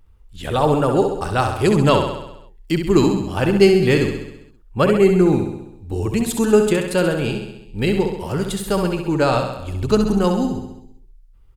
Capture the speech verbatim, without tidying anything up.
ఎలా ఉన్నావో అలాగే ఉన్నావు. ఇప్పుడు మారిందేమీ లేదు. మరి నిన్ను బోర్డింగ్ స్కూల్లో చేర్చాలని మేము ఆలోచిస్తామని కూడా ఎందుకనుకున్నావు?